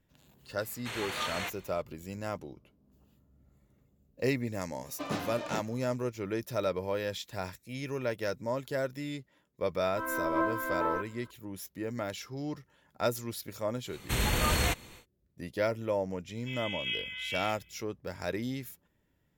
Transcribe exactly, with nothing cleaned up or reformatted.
کسی جز شمس تبریزی نبود. ای بی نماز، اول عمویم را جلوی طلبه هایش تحقیر و لگدمال کردی و بعد سبب فرار یک روسپی مشهور از روسپی خانه شدی. دیگر لام و جیم نمانده، شرط شد به حریف